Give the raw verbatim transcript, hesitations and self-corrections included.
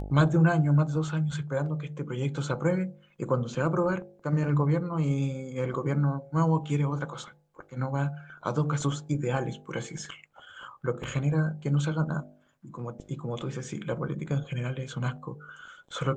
más de un año, más de dos años esperando que este proyecto se apruebe, y cuando se va a aprobar, cambian el gobierno y el gobierno nuevo quiere otra cosa, porque no va a tocar sus ideales, por así decirlo, lo que genera que no se haga nada. Y como, y como tú dices, sí, la política en general es un asco, solo